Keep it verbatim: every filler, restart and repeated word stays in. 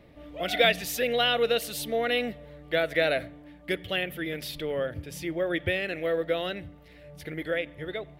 I want you guys to sing loud with us this morning. God's got a good plan for you in store to see where we've been and where we're going. It's going to be great. Here we go.